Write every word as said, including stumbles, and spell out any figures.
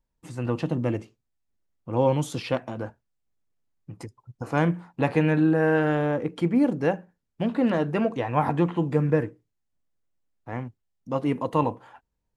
في سندوتشات البلدي، اللي هو نص الشقه ده. انت انت فاهم، لكن ال- الكبير ده ممكن نقدمه، يعني واحد يطلب جمبري، فاهم؟ ده يبقى طلب.